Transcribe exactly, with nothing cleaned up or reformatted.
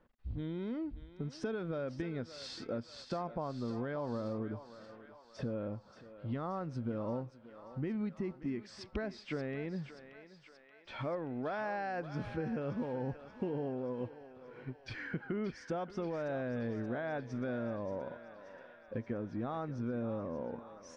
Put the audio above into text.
Hmm? Instead of uh, being a, a stop on the railroad to Yawnsville, maybe we take the express train to Radsville. Two stops away, Radsville. It goes Yawnsville.